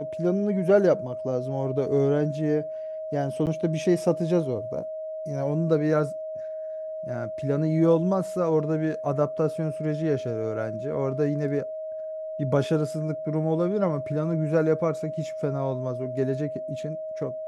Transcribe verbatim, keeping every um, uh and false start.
planını güzel yapmak lazım orada öğrenciye. Yani sonuçta bir şey satacağız orada. Yine onu da biraz, yani planı iyi olmazsa orada bir adaptasyon süreci yaşar öğrenci. Orada yine bir bir başarısızlık durumu olabilir ama planı güzel yaparsak hiç fena olmaz. O gelecek için çok